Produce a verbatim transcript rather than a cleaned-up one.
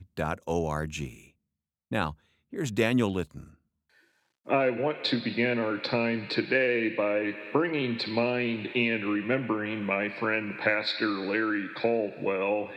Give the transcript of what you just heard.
dot org. Now, here's Daniel Litton. I want to begin our time today by bringing to mind and remembering my friend Pastor Larry Caldwell.